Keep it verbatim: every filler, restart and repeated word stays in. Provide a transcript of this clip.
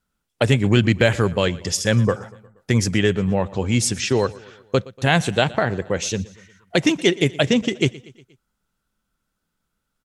I think it will be better by December. Things will be a little bit more cohesive, sure. But to answer that part of the question, I think it, it I think it, it